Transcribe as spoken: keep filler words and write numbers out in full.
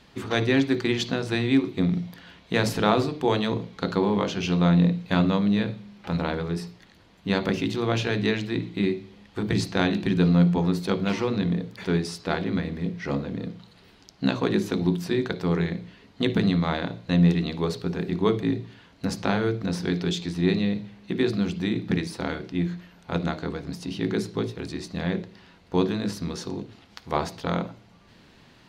В одежде Кришна заявил им: «Я сразу понял, каково ваше желание, и оно мне понравилось. Я похитил ваши одежды, и вы пристали передо мной полностью обнаженными, то есть стали моими женами». Находятся глупцы, которые, не понимая намерений Господа и гопи, настаивают на своей точке зрения и без нужды порицают их. Однако в этом стихе Господь разъясняет подлинный смысл вастра